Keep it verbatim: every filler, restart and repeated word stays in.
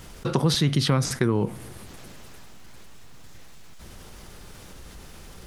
ちょっと欲しい気しますけど、